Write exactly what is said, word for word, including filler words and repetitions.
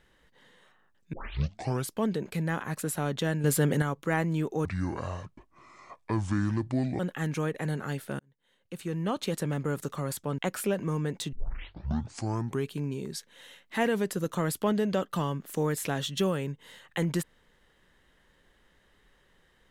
Correspondent can now access our journalism in our brand new audio app, available on Android and an iPhone. If you're not yet a member of The Correspondent, excellent moment to find breaking news. Head over to thecorrespondent.com forward slash join and dis-